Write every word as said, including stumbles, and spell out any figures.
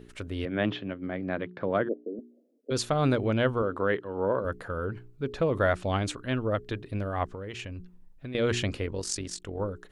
After the invention of magnetic telegraphy, it was found that whenever a great aurora occurred, the telegraph lines were interrupted in their operation, and the ocean cables ceased to work.